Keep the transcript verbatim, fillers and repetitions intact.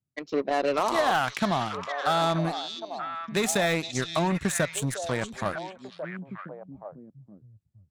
Too bad at all. Yeah, come on. Um, they say your own perceptions play a part.